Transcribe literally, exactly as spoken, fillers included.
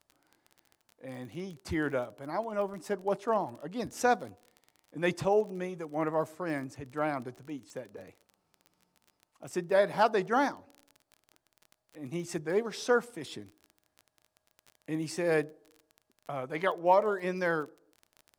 And he teared up. And I went over and said, what's wrong? Again, seven. And they told me that one of our friends had drowned at the beach that day. I said, Dad, how'd they drown? And he said, they were surf fishing. And he said, uh, they got water in their